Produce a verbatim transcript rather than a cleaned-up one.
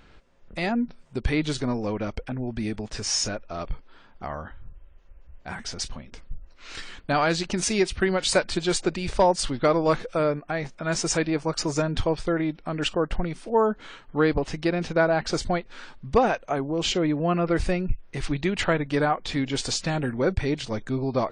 And the page is going to load up and we'll be able to set up our access point. Now, as you can see, it's pretty much set to just the defaults. We've got a, um, an S S I D of LuxLaZen twelve thirty underscore twenty-four. We're able to get into that access point, but I will show you one other thing. If we do try to get out to just a standard web page like google dot